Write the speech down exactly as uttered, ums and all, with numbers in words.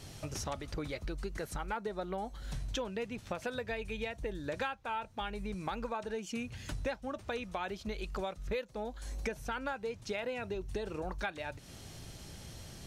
साबित हुई है, क्योंकि किसानों के वलों झोने की फसल लगाई गई है तो लगातार पानी की मंग वध रही सी ते हुण पई बारिश ने एक बार फिर तो किसानों के चेहरिਆਂ ਦੇ ਉੱਤੇ रौनकां लिया।